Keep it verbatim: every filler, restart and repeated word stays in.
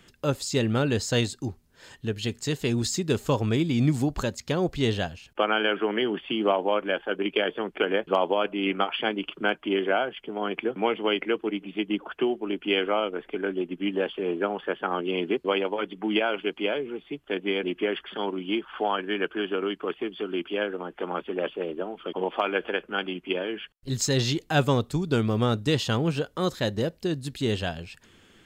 officiellement le seize août. L'objectif est aussi de former les nouveaux pratiquants au piégeage. Pendant la journée aussi, il va y avoir de la fabrication de collets. Il va y avoir des marchands d'équipements de piégeage qui vont être là. Moi, je vais être là pour aiguiser des couteaux pour les piégeurs parce que là, le début de la saison, ça s'en vient vite. Il va y avoir du bouillage de pièges aussi, c'est-à-dire les pièges qui sont rouillés. Il faut enlever le plus de rouille possible sur les pièges avant de commencer la saison. Fait qu'on va faire le traitement des pièges. Il s'agit avant tout d'un moment d'échange entre adeptes du piégeage.